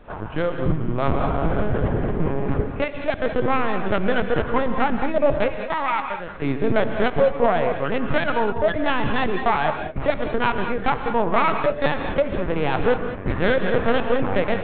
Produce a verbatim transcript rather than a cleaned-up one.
Get Shepherd to Ryan for the Minnesota Twins unbeatable baseball offer this season. The Triple Play for an incredible thirty-nine ninety-five. Jefferson offers you comfortable round trip transportation to the Astros. Reserve Minnesota Twins tickets